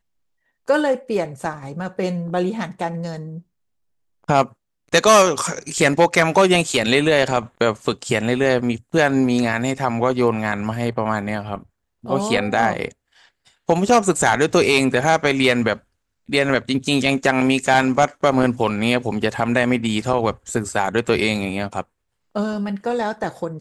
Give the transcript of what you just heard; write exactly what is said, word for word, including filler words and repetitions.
ก็เลยเปลี่ยนสายมาเป็นบริหารการเงินครับแต่ก็เขียนโปรแกรมก็ยังเขียนเรื่อยๆครับแบบฝึกเขียนเรื่อยๆมีเพื่อนมีงานให้ทำก็โยนงานมาให้ประมาณเนี้ยครับโอ้ก็เขียนได้ผมชอบศึกษาด้วยตัวเองแต่ถ้าไปเรียนแบบเรียนแบบจริงๆจังๆมีการวัดประเมินผลเนี้ยผมจะทำได้ไม่ดีเท่าแบบศึกษาด้วยตัวเองอย่างเงี้ยครับเออมันก็แล้วแต่คน